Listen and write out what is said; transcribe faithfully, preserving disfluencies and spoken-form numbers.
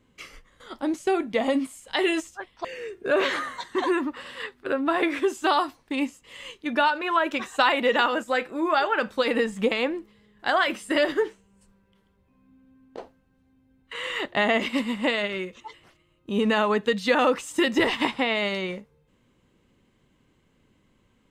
I'm so dense. I just for the Microsoft piece, you got me like excited. I was like, ooh, I want to play this game. I like Sims. Hey, you know, with the jokes today.